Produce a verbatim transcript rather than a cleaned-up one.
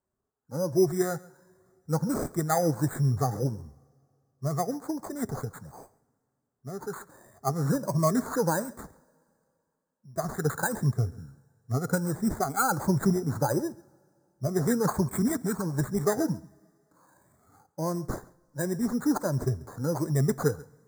wo wir noch nicht genau wissen, warum. Warum funktioniert das jetzt nicht? Es ist, aber wir sind auch noch nicht so weit, dass wir das greifen könnten. Wir können jetzt nicht sagen, ah, das funktioniert nicht, weil. Wir sehen, das funktioniert nicht und wir wissen nicht, warum. Und wenn wir in diesem Zustand sind, so in der Mitte,